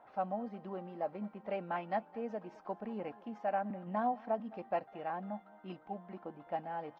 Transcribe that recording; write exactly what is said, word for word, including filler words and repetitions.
Famosi duemilaventitré, ma in attesa di scoprire chi saranno i naufraghi che partiranno, il pubblico di Canale